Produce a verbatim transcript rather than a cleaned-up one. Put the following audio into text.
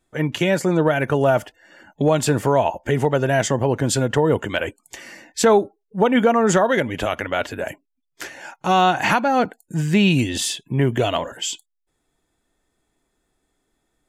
and canceling the radical left once and for all, paid for by the National Republican Senatorial Committee. So what new gun owners are we going to be talking about today? Uh, how about these new gun owners?